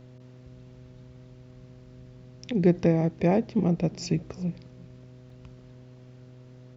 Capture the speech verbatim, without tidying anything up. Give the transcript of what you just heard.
гта пять мотоциклы